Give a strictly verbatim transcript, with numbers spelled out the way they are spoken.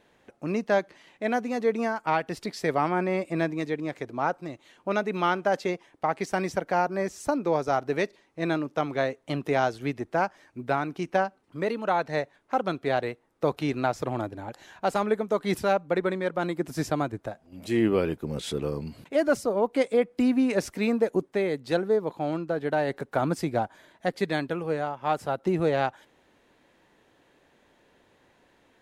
उन्नी तक इन्हां दियां जिहड़ियां आर्टिस्टिक सेवावां ने, इन्हां दियां जिहड़ियां खिदमात ने, उन्हां दी मानता 'च पाकिस्तानी सरकार ने सन दो हज़ार दे विच इन्हां नूं तमगाए इम्तियाज़ भी दिता, दान किया। मेरी मुराद है हरबन प्यारे तौकीर नासर होना दे नाल। अस्सलाम वालेकुम तौकीर साहब, बड़ी बड़ी मेहरबानी कि तुसीं समा दिता। जी वालेकुम अस्सलाम। ये दसो कि ये टीवी स्क्रीन दे उत्ते जलवे विखाउण दा जिहड़ा एक काम सीगा, एक्सीडेंटल होया, हादसाती होया?